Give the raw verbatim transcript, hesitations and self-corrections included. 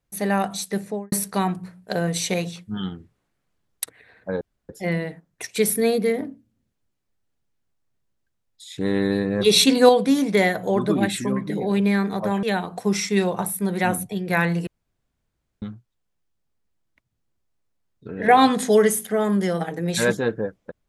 Mesela işte Forrest Gump e, şey Hmm, evet. e, Türkçesi neydi? Şey, Yeşil Yol değil de orada Budur yeşil başrolde yoldu ya. oynayan adam Baş... ya koşuyor aslında biraz Hmm. engelli gibi. Hı. Ee, Run Forrest Run diyorlardı meşhur. evet evet evet.